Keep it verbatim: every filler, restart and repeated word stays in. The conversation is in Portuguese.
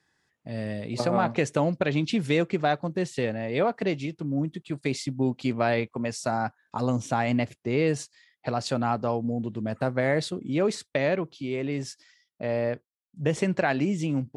É, isso uhum. é uma questão para a gente ver o que vai acontecer, né? Eu acredito muito que o Facebook vai começar a lançar N F Ts relacionado ao mundo do metaverso, e eu espero que eles é, descentralizem um